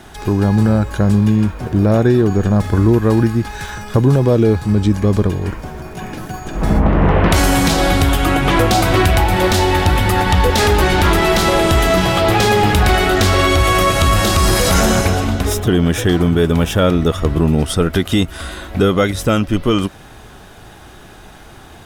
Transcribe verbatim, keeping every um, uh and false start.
پروګرامونه قانوني لارې او درنا پر لور راوړي دي. خبرونه بالا مجید بابر اور ستړي مشیرون به د مشال د خبرونو سرټکی. د پاکستان پیپلز